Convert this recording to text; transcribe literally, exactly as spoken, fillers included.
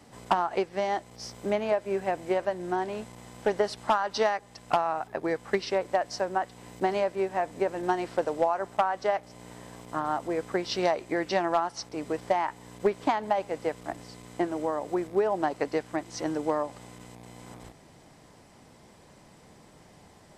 uh, events. Many of you have given money for this project. Uh, we appreciate that so much. Many of you have given money for the water project. Uh, we appreciate your generosity with that. We can make a difference in the world. We will make a difference in the world.